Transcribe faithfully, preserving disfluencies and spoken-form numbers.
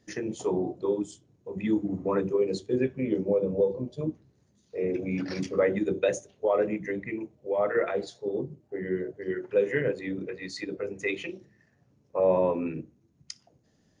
So those of you who want to join us physically, you're more than welcome to. And we, we provide you the best quality drinking water, ice cold, for your for your pleasure as you as you see the presentation. Um,